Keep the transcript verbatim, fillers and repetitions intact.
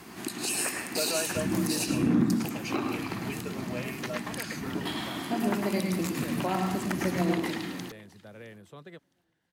But I don't want this to wither away like a girl. Sitä reenin. Se on tekemään